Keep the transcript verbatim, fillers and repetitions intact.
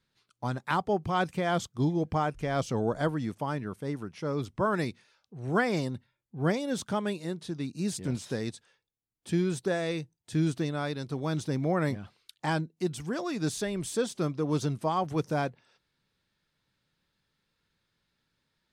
on Apple Podcasts, Google Podcasts, or wherever you find your favorite shows. Bernie, rain. Rain is coming into the eastern yes. states Tuesday, Tuesday night into Wednesday morning. Yeah. And it's really the same system that was involved with that